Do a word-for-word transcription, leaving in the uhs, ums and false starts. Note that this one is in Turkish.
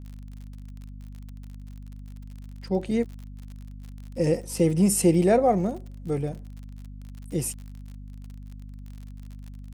Çok iyi. E, sevdiğin seriler var mı? Böyle eski